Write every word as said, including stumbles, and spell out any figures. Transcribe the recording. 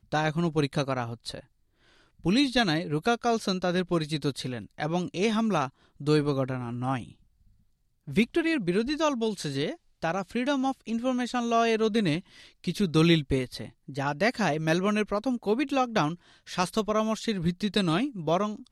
তা এখনও পরীক্ষা করা হচ্ছে। পুলিশ জানায় রুকা কার্লসন তাদের পরিচিত ছিলেন এবং এই হামলা দৈব ঘটনা নয়। ভিক্টোরিয়ার বিরোধী দল বলছে যে তারা ফ্রিডম অফ ইনফরমেশন ল এর অধীনে কিছু দলিল পেয়েছে, যা দেখায় মেলবোর্নের প্রথম কোভিড লকডাউন স্বাস্থ্য পরামর্শের ভিত্তিতে নয়, বরং